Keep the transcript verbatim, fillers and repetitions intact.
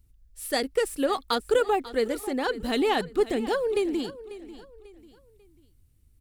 సర్కస్లో Acrobat ప్రదర్శన భలే అద్భుతంగా ఉండింది!